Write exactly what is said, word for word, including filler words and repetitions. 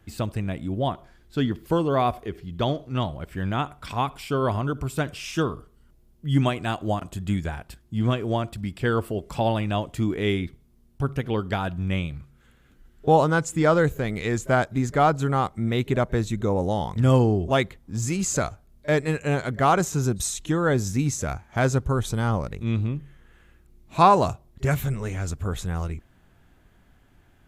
something that you want. So you're further off if you don't know. If you're not cocksure, one hundred percent sure, you might not want to do that. You might want to be careful calling out to a particular god name. Well, and that's the other thing, is that these gods are not make it up as you go along. No. Like Zisa, a, a goddess as obscure as Zisa has a personality. Mm-hmm. Hala definitely has a personality.